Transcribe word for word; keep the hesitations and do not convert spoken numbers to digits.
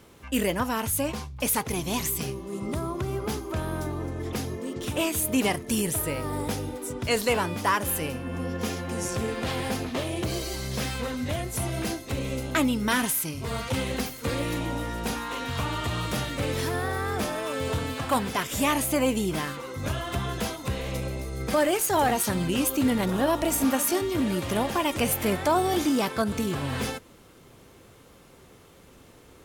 Y renovarse es atreverse. Es divertirse. Es levantarse. Animarse. Contagiarse de vida. Por eso ahora Sandisk tiene una nueva presentación de un litro para que esté todo el día contigo.